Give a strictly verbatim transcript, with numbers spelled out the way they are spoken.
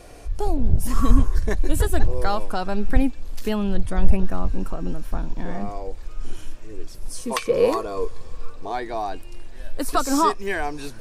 Boom. This is a Whoa. golf club. I'm pretty feeling the drunken golfing club in the front yard. Wow. It is fucking hot out. My God. It's just fucking hot. Sitting here, I'm just